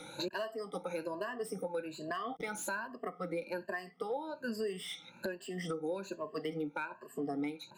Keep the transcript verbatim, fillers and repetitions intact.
Ela tem um topo arredondado, assim como o original, pensado para poder entrar em todos os cantinhos do rosto, para poder limpar profundamente.